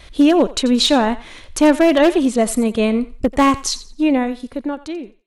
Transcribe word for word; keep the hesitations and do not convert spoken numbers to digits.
He ought, to be sure, to have read over his lesson again, but that, you know, he could not do.